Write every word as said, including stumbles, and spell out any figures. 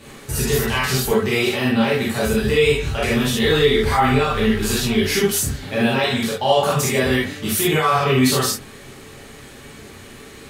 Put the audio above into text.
to different actions for day and night, because in the day, like I mentioned earlier, you're powering up and you're positioning your troops, and at night you all come together, you figure out how many resources